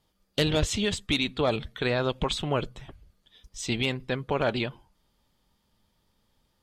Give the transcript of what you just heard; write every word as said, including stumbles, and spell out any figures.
El vacío espiritual creado por su muerte, si bien temporario